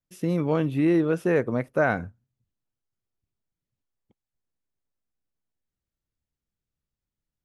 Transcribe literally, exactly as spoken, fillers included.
Sim, bom dia. E você, como é que tá?